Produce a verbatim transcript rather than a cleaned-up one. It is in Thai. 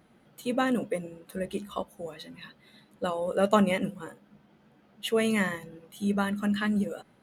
ที่บ้านหนูเป็นธุรกิจครอบครัว ใช่ไหมคะ แล้ว แล้วตอนเนี้ยหนูอะ ช่วยงานที่บ้านค่อนข้างเยอะ